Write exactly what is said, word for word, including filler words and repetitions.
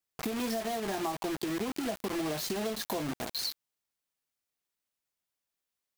Té més a veure amb el contingut i la formulació dels comptes.